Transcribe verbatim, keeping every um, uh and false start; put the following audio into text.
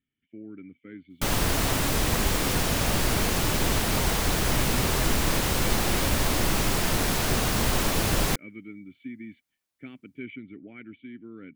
forward in the phases. Other than to see these competitions at wide receiver, at